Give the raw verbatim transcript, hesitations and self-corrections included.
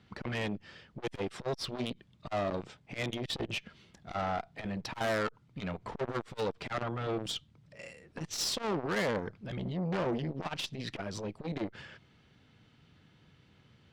come in with a full suite of hand usage, uh, an entire, you know, quarter full of counter moves. It's so rare. I mean, you know, you watch these guys like we do.